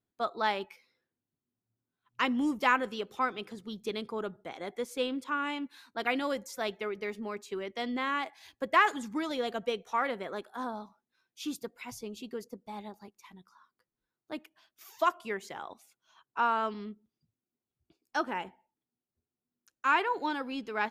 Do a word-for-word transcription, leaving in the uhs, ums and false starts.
but like I moved out of the apartment because we didn't go to bed at the same time. Like, I know it's like there, there's more to it than that, but that was really like a big part of it. Like, oh, she's depressing. She goes to bed at like ten o'clock. Like, fuck yourself. Um, okay. I don't want to read the rest